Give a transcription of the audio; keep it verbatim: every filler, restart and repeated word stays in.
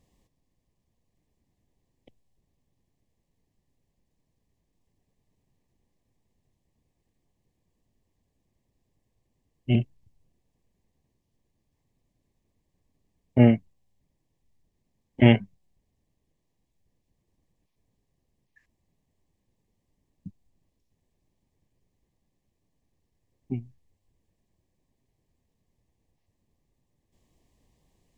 مم. مم. مم. مم.